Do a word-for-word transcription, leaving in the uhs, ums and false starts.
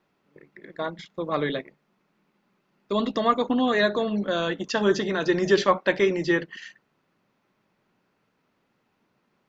গান তো ভালোই লাগে। তো বন্ধু, তোমার কখনো এরকম আহ, ইচ্ছা হয়েছে কিনা যে নিজের শখটাকেই নিজের